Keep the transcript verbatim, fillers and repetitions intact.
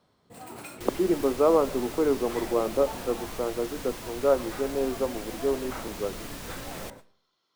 Indirimbo zabanje gukorerwa mu Rwanda nza gusanga zidatunganyije neza mu buryo nifuzaga.